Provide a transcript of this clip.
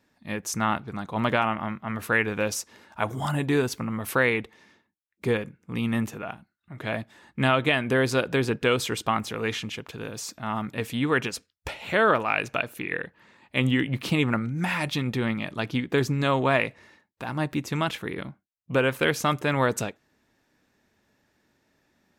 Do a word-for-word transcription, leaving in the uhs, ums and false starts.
It's not been like, oh my God, I'm, I'm, I'm afraid of this. I want to do this, but I'm afraid. Good. Lean into that. Okay. Now, again, there's a, there's a dose response relationship to this. Um, if you are just paralyzed by fear and you, you can't even imagine doing it, like you, there's no way, that might be too much for you. But if there's something where it's like,